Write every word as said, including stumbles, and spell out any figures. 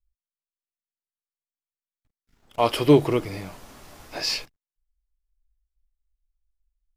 아, 저도 그러긴 해요. 사실.